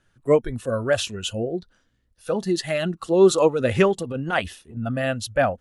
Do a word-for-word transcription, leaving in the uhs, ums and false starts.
groping for a wrestler's hold, felt his hand close over the hilt of a knife in the man's belt.